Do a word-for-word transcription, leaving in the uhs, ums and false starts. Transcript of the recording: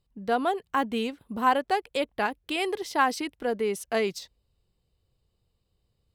दमन आ दीव भारतक एकटा केन्द्र शासित प्रदेश अछि।